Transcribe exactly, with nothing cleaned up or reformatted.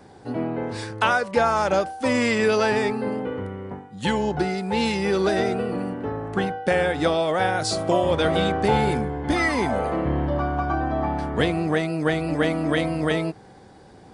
I've got a feeling you'll be kneeling. Prepare your ass for their e-peen. Peen! Ring, ring, ring, ring, ring, ring.